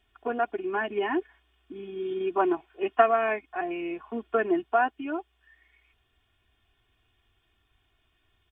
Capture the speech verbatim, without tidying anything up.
escuela primaria y bueno, estaba eh, justo en el patio.